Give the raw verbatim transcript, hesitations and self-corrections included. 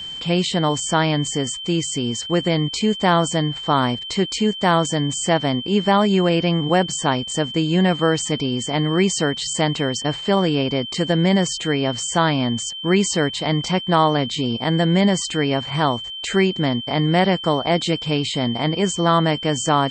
Educational Sciences theses within two thousand five to two thousand seven, evaluating websites of the universities and research centers affiliated to the Ministry of Science, Research and Technology and the Ministry of Health, Treatment and Medical Education and Islamic Azad